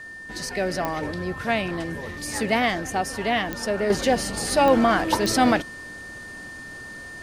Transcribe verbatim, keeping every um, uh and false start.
It just goes on in Ukraine and Sudan, South Sudan. So there's just so much. There's so much.